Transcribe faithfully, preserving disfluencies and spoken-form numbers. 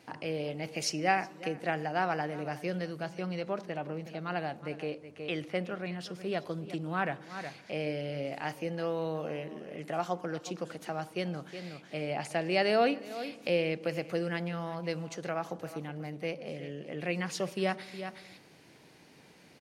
Eh, necesidad que trasladaba la Delegación de Educación y Deporte de la provincia de Málaga de que el Centro Reina Sofía continuara eh, haciendo el, el trabajo con los chicos que estaba haciendo eh, hasta el día de hoy, eh, pues después de un año de mucho trabajo, pues finalmente el, el Reina Sofía